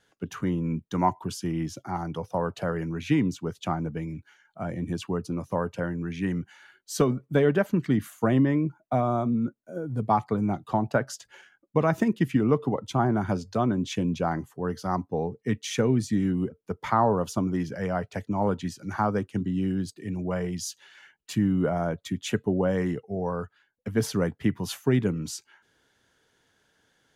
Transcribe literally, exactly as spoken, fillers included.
between democracies and authoritarian regimes, with China being, uh, in his words, an authoritarian regime. So they are definitely framing um, uh, the battle in that context. But I think if you look at what China has done in Xinjiang, for example, it shows you the power of some of these A I technologies and how they can be used in ways to uh, to chip away or eviscerate people's freedoms.